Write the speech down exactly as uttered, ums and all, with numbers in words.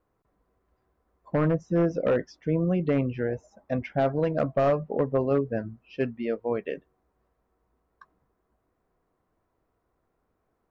Cornices are extremely dangerous and traveling above or below them should be avoided.